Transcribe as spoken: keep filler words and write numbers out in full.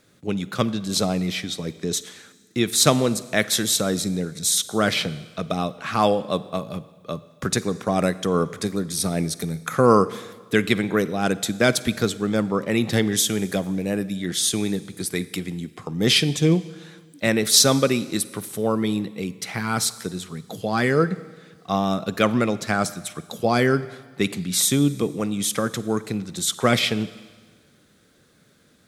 when you come to design issues like this, if someone's exercising their discretion about how a, a, a particular product or a particular design is going to occur, they're given great latitude. That's because, remember, anytime you're suing a government entity, you're suing it because they've given you permission to. And if somebody is performing a task that is required, uh, a governmental task that's required, they can be sued. But when you start to work into the discretion